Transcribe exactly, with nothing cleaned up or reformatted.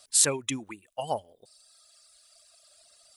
So do we all.